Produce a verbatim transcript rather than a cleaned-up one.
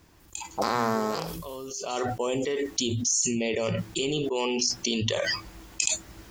All are pointed tips made on any bond tinter.